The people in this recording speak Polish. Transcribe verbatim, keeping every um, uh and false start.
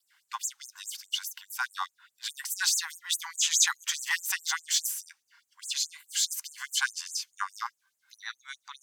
To współistnieje z tym wszystkim, serio. Jeżeli chcesz się wzmyślić, to musisz się uczyć więcej, że oni wszyscy. Musisz ich wszystkich wyprzedzić, prawda? Ja byłem bardzo